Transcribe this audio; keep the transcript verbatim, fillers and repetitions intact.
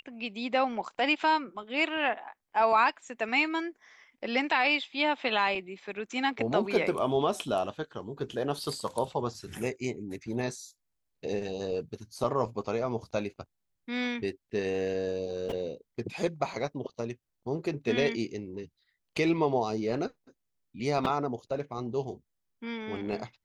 جديدة ومختلفة، غير او عكس تماما اللي انت عايش فيها في العادي في روتينك وممكن الطبيعي. تبقى مماثلة على فكرة، ممكن تلاقي نفس الثقافة بس تلاقي إن في ناس آه، بتتصرف بطريقة مختلفة، امم. بت... آه، بتحب حاجات مختلفة. ممكن امم. تلاقي إن كلمة معينة ليها معنى مختلف عندهم، وإن امم.